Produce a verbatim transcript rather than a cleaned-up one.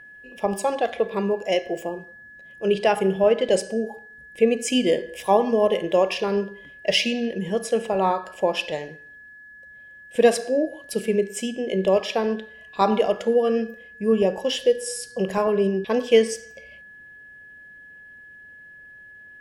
vom Zonta-Club Hamburg-Elbufer und ich darf Ihnen heute das Buch Femizide, Frauenmorde in Deutschland, erschienen im Hirzel Verlag, vorstellen. Für das Buch zu Femiziden in Deutschland haben die Autoren Julia Kruschwitz und Caroline Hanches